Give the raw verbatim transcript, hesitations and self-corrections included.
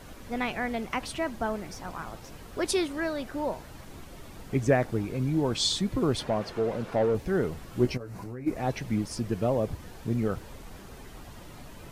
then I earn an extra bonus allowance, which is really cool. Exactly, and you are super responsible and follow through, which are great attributes to develop when you're